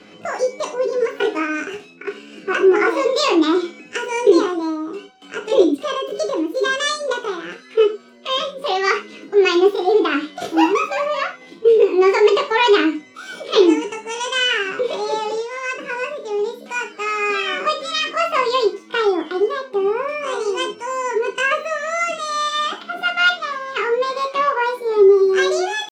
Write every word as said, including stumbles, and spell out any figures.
言っておりますが、あの、遊んでよね。遊んでよね。あとに力尽きても知らないんだから。それは、お前のセリフだ。何それは望むところだ。望むところだ。えー、今まで話せて嬉しかった。こちらこそ良い機会をありがとう。ありがとう。また遊ぼうね。遊ぼうね。おめでとう、ごしゅうねん。ありがとう。